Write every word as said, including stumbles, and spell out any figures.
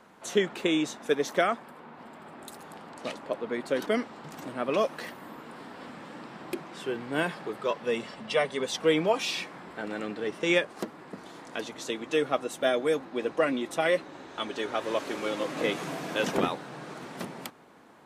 two keys for this car. Let's pop the boot open and have a look. So in there we've got the Jaguar screen wash, and then underneath here, as you can see, we do have the spare wheel with a brand new tyre, and we do have the locking wheel nut key as well.